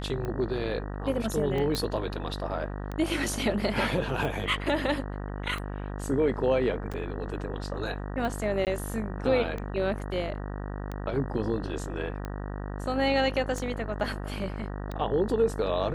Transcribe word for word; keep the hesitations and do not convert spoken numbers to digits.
沈黙で出てますよね。人の脳みそ食べてました。はい。出てましたよね。はい。すごい怖い役でも出てましたね。出ましたよね。すっごい弱くて。はい、あ、よくご存知ですね。その映画だけ私見たことあって。あ、本当ですか？あれ